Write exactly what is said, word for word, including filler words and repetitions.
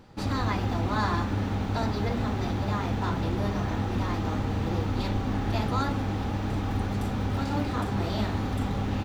ใช่แต่ว่าตอนนี้มันทำอะไรไม่ได้ปรับในเมื่อเราทำไม่ได้ตอนนี้อะไรเงี้ยแกก็ก็ต้องทำไหมอ่ะ